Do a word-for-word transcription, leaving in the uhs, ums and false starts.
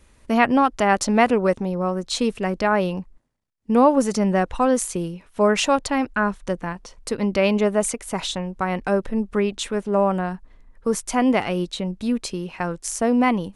They had not dared to meddle with me while the chief lay dying, nor was it in their policy, for a short time after that, to endanger their succession by an open breach with Lorna, whose tender age and beauty held so many